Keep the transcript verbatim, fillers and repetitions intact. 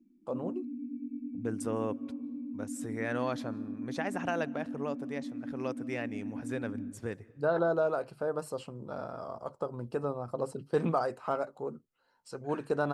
قانوني. بالظبط. بس يعني هو عشان مش عايز احرق لك بقى اخر لقطه دي، عشان اخر لقطه دي يعني محزنه بالنسبه لي. لا لا لا لا، كفاية بس عشان آه، أكتر من كده أنا خلاص الفيلم هيتحرق كله. سيبهولي كده،